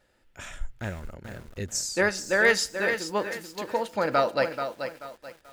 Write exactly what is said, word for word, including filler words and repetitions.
I don't know, man. It's there's there is there is well to Cole's point about like about like like